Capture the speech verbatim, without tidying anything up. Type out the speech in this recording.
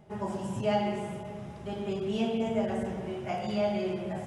oficiales dependientes de la Secretaría de Educación.